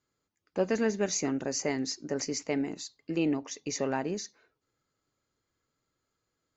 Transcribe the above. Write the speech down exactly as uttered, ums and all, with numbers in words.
Totes les versions recents dels sistemes Linux i Solaris